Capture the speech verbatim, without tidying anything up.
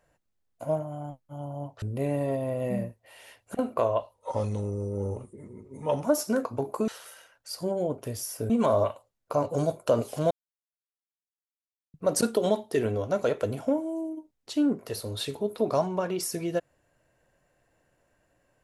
ああ、うん。ねえ。なんか、あのーまあ、まずなんか僕、そうです。今、か、思った、思っまあ、ずっと思ってるのは、なんかやっぱ日本人ってその仕事頑張りすぎだ